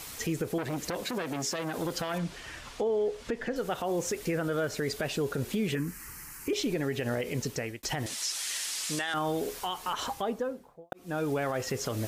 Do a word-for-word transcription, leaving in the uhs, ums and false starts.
he's the fourteenth Doctor, they've been saying that all the time, or because of the whole sixtieth anniversary special confusion, is she going to regenerate into David Tennant? Now, I, I don't quite know where I sit on